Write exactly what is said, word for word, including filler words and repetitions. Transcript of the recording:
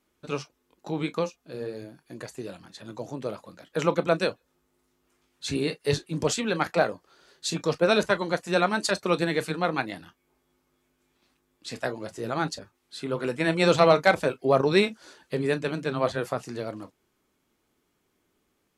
metros cúbicos eh, en Castilla-La Mancha, en el conjunto de las cuencas. Es lo que planteo. Si es imposible, más claro. Si Cospedal está con Castilla-La Mancha, esto lo tiene que firmar mañana. Si está con Castilla-La Mancha. Si lo que le tiene miedo es a Valcárcel o a Rudí, evidentemente no va a ser fácil llegar a una